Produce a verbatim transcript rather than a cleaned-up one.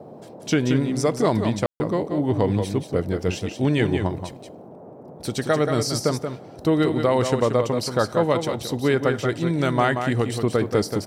Czy nim zatrąbić, albo go uruchomić lub pewnie też i unieruchomić. Co ciekawe, ten system, który udało się badaczom zhakować, obsługuje także inne marki, choć tutaj testów